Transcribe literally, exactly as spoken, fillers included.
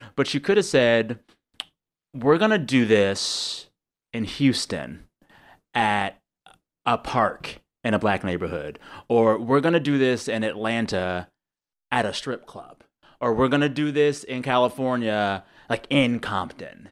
But you could have said, we're going to do this in Houston at a park in a black neighborhood, or we're going to do this in Atlanta at a strip club, or we're going to do this in California, like in Compton.